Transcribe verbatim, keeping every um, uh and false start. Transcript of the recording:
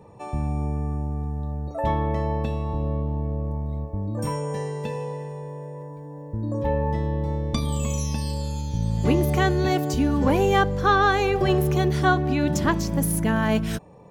Wings can lift you way up high. Wings can help you touch the sky.